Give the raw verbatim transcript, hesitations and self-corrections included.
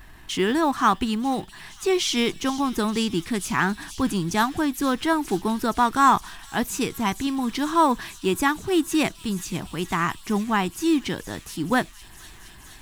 十六号闭幕。届时，中共总理李克强不仅将会做政府工作报告，而且在闭幕之后也将会见并且回答中外记者的提问。